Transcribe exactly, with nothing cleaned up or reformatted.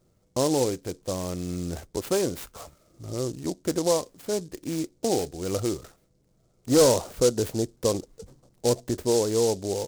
Aloitetaan på svenska. Jocke, du var född i Åbo, eller hur? Ja, föddes nittonhundraåttiotvå i Åbo